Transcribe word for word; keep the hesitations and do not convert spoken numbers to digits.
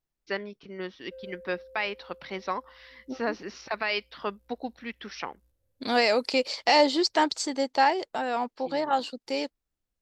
amis qui ne, qui ne peuvent pas être présents, ça, ça va être beaucoup plus touchant. Ouais, ok. Euh, juste un petit détail, euh, on pourrait Dis-moi. rajouter